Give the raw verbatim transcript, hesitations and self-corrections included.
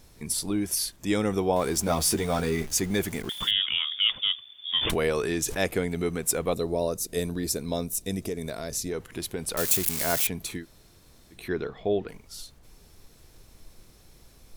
in sleuths. The owner of the wallet is now sitting on a significant whale is echoing the movements of other wallets in recent months, indicating that I C O participants are taking action to secure their holdings.